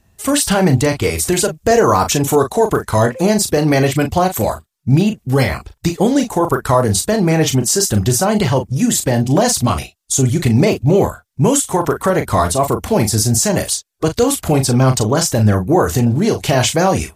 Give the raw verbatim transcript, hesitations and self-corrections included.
First time in decades, there's a better option for a corporate card and spend management platform. Meet Ramp, the only corporate card and spend management system designed to help you spend less money so you can make more. Most corporate credit cards offer points as incentives, but those points amount to less than their worth in real cash value.